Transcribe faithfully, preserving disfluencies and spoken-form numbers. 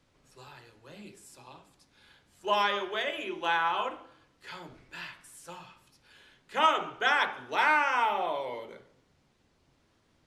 Fly away, soft. Fly away, loud. Come back, soft. Come back, loud.